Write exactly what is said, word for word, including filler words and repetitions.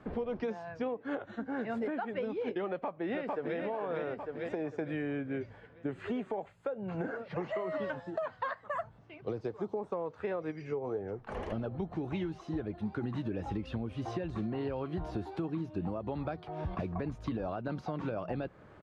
Pour nos questions. Et on n'est pas payé. Et on n'est pas payé, c'est vraiment, euh, c'est du de, de free for fun. On était plus concentrés en début de journée. Hein. On a beaucoup ri aussi avec une comédie de la sélection officielle The Meyerowitz Stories de Noah Baumbach avec Ben Stiller, Adam Sandler, Emma...